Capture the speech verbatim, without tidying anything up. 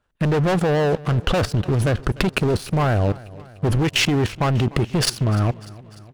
and above all unpleasant was that particular smile with which she responded to his smile,